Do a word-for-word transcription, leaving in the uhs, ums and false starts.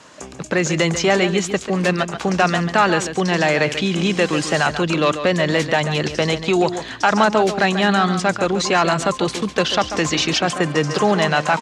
prezidențiale este fundamentală, spune la R F I liderul senatorilor P N L Daniel Penechiu. Armata ucraineană a anunțat că Rusia a lansat o sută șaptezeci și șase de drone în atac